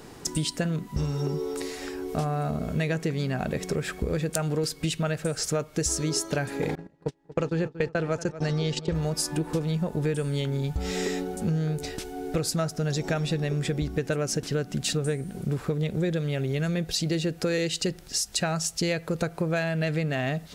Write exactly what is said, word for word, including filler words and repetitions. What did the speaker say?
spíš ten mm, uh, negativní nádech trošku, jo, že tam budou spíš manifestovat ty svý strachy. Protože dvacet pět není ještě moc duchovního uvědomění. Mm, prosím vás, to neříkám, že nemůže být dvacetiletý člověk duchovně uvědomělý, jenom mi přijde, že to je ještě z části jako takové nevinné,